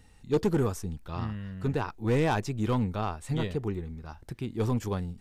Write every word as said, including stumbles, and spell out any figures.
여태 그래왔으니까. 음. 근데 왜 아직 이런가 생각해 볼 예. 일입니다. 특히 여성 주관이